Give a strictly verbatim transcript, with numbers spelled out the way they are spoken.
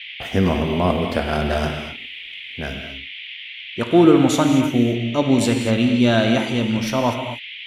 رحمه الله تعالى. نعم. يقول المصنف أبو زكريا يحيى بن شرف